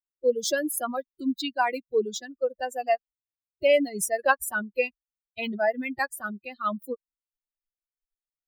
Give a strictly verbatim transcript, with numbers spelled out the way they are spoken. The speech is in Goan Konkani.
पोल्युशन समज तुमची गाडी पोल्युशन करता जाल्यार तें नैसर्गाक सामकें, एनवायरमँटाक सामकें हार्मफूल.